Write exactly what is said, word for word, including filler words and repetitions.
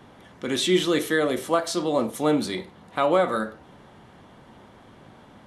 but it's usually fairly flexible and flimsy. However,